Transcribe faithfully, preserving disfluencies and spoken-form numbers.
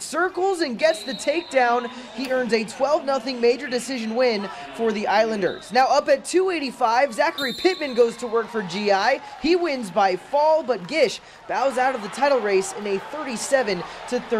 circles and gets the takedown. He earns a twelve nothing major decision win for the Islanders. Now up at two eighty-five, Zachary Pittman goes to work for G I. He wins by fall, but Gish bows out of the title race in a thirty-seven to thirty.